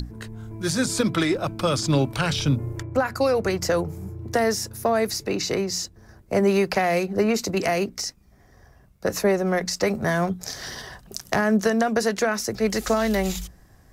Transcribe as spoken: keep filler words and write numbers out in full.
This is simply a personal passion. Black oil beetle. There's five species in the U K. There used to be eight, but three of them are extinct now. And the numbers are drastically declining.